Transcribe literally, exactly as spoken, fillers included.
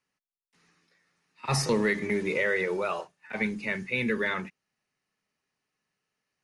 Haselrig knew the area well, having campaigned around